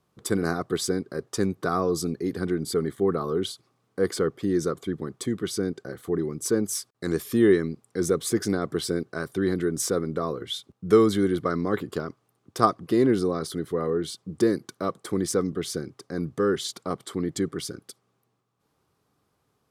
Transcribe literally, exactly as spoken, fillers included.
ten point five percent at ten thousand eight hundred seventy-four dollars. X R P is up three point two percent at forty-one cents, and Ethereum is up six point five percent at three hundred seven dollars. Those are leaders by market cap. Top gainers in the last twenty-four hours, Dent up twenty-seven percent and Burst up twenty-two percent.